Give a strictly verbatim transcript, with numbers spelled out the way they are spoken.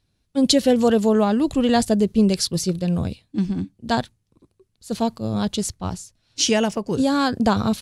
În ce fel vor evolua lucrurile, asta depinde exclusiv de noi. Uh-huh. Dar să facă acest pas. Și el a făcut. Ea, da, a